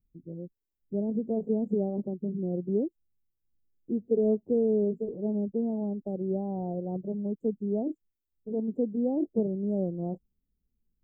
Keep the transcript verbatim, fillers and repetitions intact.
Entonces, yo en la situación sí da bastantes nervios y creo que seguramente me aguantaría el hambre muchos días, pero muchos días por el miedo, ¿no?